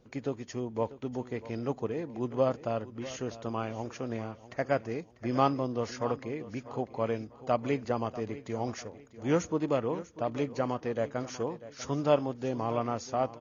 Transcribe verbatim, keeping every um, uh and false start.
তর্কিত কিছু বক্তব্যকে কেন্দ্র করে বুধবার তার বিশ্ব ইজতেমায় অংশ নেওয়া ঠেকাতে বিমানবন্দর সড়কে বিক্ষোভ করেন তাবলিগ জামাতের একটি অংশ। বৃহস্পতিবারও তাবলিগ জামাতের একাংশ সন্ধ্যার মধ্যে মাওলানা সাদ